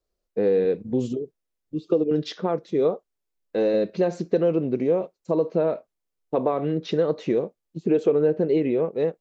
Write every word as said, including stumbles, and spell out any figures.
E, buzu buz kalıbını çıkartıyor. E, plastikten arındırıyor. Salata tabağının içine atıyor. Bir süre sonra zaten eriyor ve